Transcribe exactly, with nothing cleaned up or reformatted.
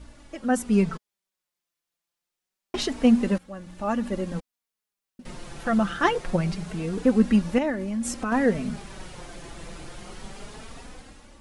It must be a great. I should think that if one thought of it in the from a high point of view, it would be very inspiring.